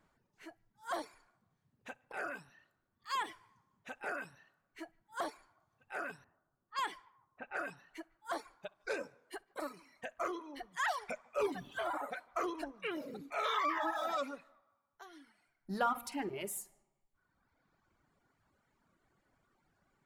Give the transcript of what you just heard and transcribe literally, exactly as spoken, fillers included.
Love tennis?